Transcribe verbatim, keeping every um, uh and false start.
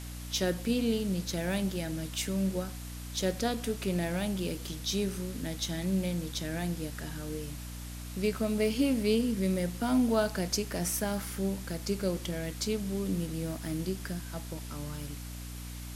cha pili ni cha rangi ya machungwa, cha tatu kina rangi ya kijivu na cha nne ni cha rangi ya kahawia. Vikombe hivi vimepangwa katika safu katika utaratibu nilioandika hapo awali.